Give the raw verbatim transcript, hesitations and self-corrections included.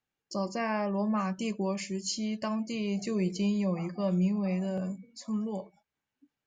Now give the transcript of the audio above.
早在罗马帝国时期当地就已经有一个名为的村落。